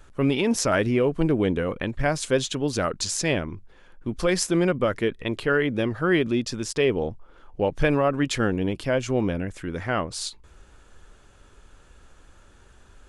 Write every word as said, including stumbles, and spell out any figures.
From the inside, he opened a window and passed vegetables out to Sam, who placed them in a bucket and carried them hurriedly to the stable, while Penrod returned in a casual manner through the house.